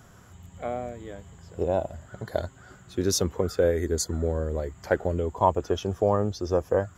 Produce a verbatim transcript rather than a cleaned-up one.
Uh, yeah, I think so. Yeah, okay. So he did some Poomsae, he did some more like Taekwondo competition forms, is that fair?